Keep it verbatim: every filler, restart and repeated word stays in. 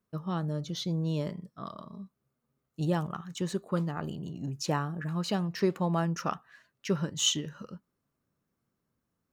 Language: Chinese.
的话呢，就是念呃一样啦，就是昆达里尼瑜伽，然后像 Triple Mantra 就很适合。